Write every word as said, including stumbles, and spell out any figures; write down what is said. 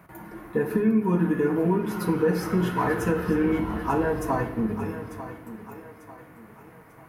Der Film wurde wiederholt zum besten Schweizer Film aller Zeiten gewählt.